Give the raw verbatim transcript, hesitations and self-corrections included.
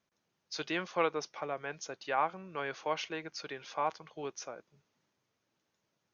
Zudem fordert das Parlament seit Jahren neue Vorschläge zu den Fahrt- und Ruhezeiten.